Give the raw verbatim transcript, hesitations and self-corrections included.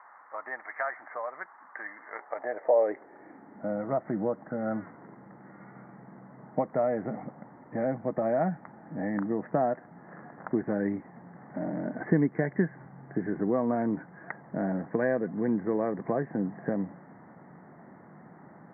identification side of it to uh, identify uh, roughly what um, what days, you know, what they are, and we'll start with a uh, semi-cactus. This is a well-known uh, flower that wins all over the place, and it's um,